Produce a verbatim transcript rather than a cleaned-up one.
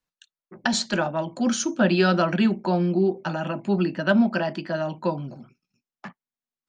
Es troba al curs superior del riu Congo a la República Democràtica del Congo.